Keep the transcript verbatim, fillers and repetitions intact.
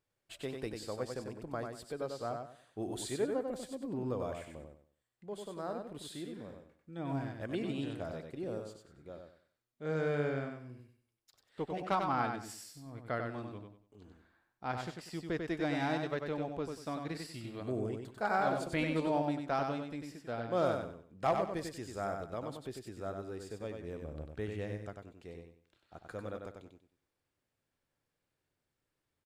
Acho que a intenção vai ser muito mais despedaçar. O, o Ciro ele vai pra cima do Lula, eu acho, mano. Bolsonaro pro Ciro, mano. Não, é. É mirim, cara, é criança, tá ligado? Uh, tô com Camales, o Ricardo mandou. Acho que se o P T ganhar, ele vai ter uma oposição agressiva. Muito, cara. É um pêndulo aumentado a intensidade. Mano, dá uma pesquisada, dá umas pesquisadas aí, você vai ver, mano. A P G R tá com quem? A Câmara tá com